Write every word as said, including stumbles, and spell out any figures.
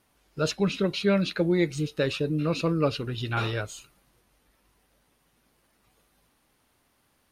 Les construccions que avui existeixen no són les originàries.